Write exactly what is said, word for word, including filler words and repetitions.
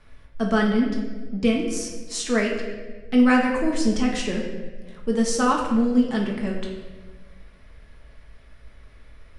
Abundant, dense, straight, and rather coarse in texture, with a soft woolly undercoat.